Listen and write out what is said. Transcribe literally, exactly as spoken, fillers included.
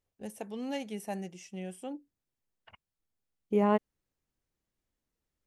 Mesela bununla ilgili sen ne düşünüyorsun? Yani